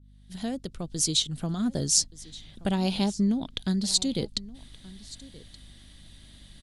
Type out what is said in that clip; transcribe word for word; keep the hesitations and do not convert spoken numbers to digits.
I've heard the proposition from others, but I have not understood it.